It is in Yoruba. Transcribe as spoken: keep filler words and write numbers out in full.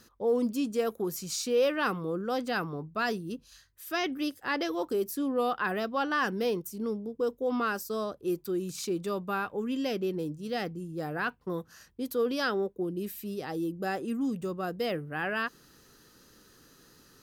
ohun jíjẹ kò sì ṣeé rà mọ́ lọ́jà mọ́ báyìí. Frederick Adégòkè tún rọ Ààrẹ Bọ́lá Ahmed Tinubu pé kó máa sọ ètò ìṣèjọba orílẹ̀-èdè Nàìjíríà di yàrá kan nítorí àwọn kò ní fi àyè gba irú ìjọba bẹ́ẹ̀ rárá.